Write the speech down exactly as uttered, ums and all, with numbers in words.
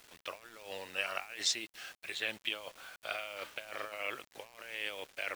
controllo, un'analisi per esempio eh, per il cuore o per